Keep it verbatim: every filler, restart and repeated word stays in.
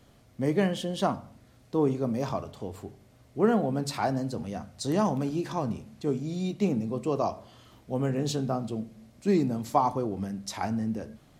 每个人身上都有一个美好的托付，无论我们才能怎么样，只要我们依靠你，就一定能够做到我们人生当中最能发挥我们才能的